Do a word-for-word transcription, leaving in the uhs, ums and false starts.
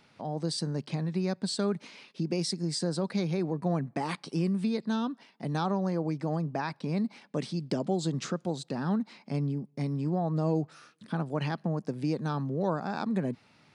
all this in the Kennedy episode. He basically says, okay, hey, we're going back in Vietnam. And not only are we going back in, but he doubles and triples down. And you, and you all know kind of what happened with the Vietnam War. I, I'm going to